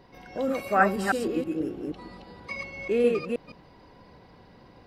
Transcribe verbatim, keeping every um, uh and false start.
और ख्वाहिशें इतनी